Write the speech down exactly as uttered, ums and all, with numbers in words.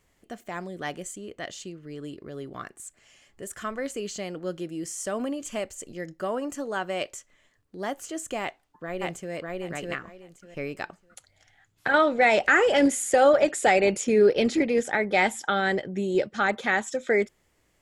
the family legacy that she really, really wants. This conversation will give you so many tips. You're going to love it. Let's just get right into it right, into right it, now. Right into it. Here you go. All right. I am so excited to introduce our guest on the podcast for